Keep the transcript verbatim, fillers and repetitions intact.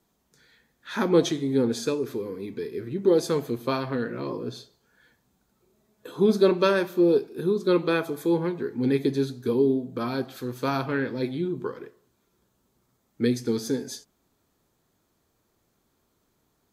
how much are you going to sell it for on eBay? If you brought something for five hundred dollars, who's going to buy it for, who's going to buy it for four hundred dollars when they could just go buy it for five hundred dollars like you brought it? Makes no sense.